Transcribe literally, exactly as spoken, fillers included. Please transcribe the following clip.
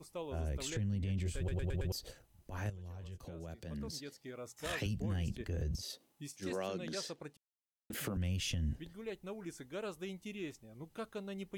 uh, extremely dangerous weapons, biological weapons, titanite goods, drugs, information.